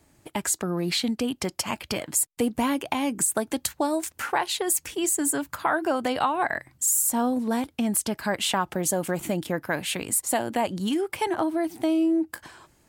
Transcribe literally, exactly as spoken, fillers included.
Expiration date detectives. They bag eggs like the twelve precious pieces of cargo they are. So let Instacart shoppers overthink your groceries so that you can overthink